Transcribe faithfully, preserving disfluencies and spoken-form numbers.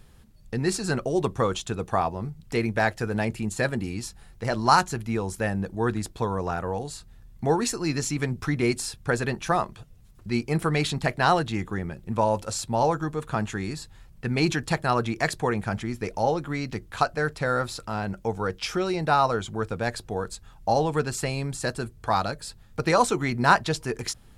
And this is an old approach to the problem, dating back to the nineteen seventies. They had lots of deals then that were these plurilaterals. More recently, this even predates President Trump. The Information Technology Agreement involved a smaller group of countries. The major technology exporting countries, they all agreed to cut their tariffs on over a trillion dollars worth of exports all over the same sets of products. But they also agreed not just to ex-